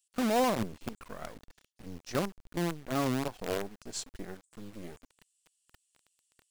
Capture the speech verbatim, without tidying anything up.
"Come on!" he cried, and jumping down the hall disappeared from view.